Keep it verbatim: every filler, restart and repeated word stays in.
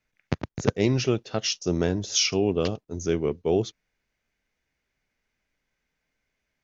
The angel touched the men's shoulder and they were both